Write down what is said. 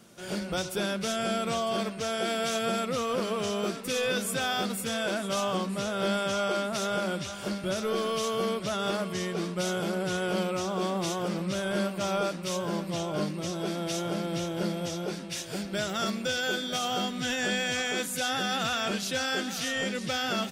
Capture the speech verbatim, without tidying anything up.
بتبرار برو تزر سلامت برو ببین برار مقد و قامت به حمدالله سر شمشیر بخت